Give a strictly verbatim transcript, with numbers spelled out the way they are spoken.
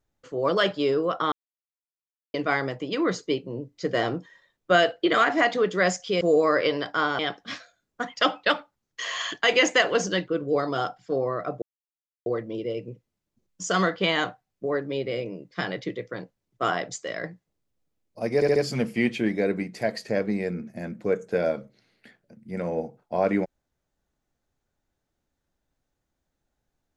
before, like you, um, the environment that you were speaking to them. But, you know, I've had to address kids for in uh, camp. I don't know. I guess that wasn't a good warm up for a board meeting. Summer camp, board meeting, kind of two different vibes there. I guess, I guess in the future, you got to be text heavy and, and put, uh, you know, audio